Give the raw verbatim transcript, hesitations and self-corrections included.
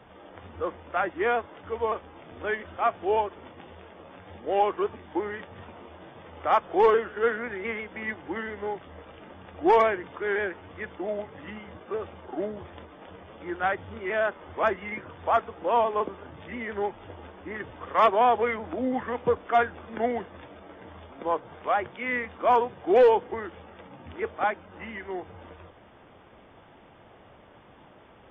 Достоевского нарисовод. Может быть, такой же жребий вынул горькая седоубийца Русь, и на дне своих подвалов сгину, и в кровавой луже поскользнусь, но своей Голгофы не покину.